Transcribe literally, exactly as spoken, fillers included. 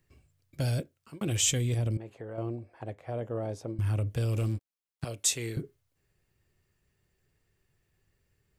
but I'm going to show you how to make your own, how to categorize them, how to build them, how to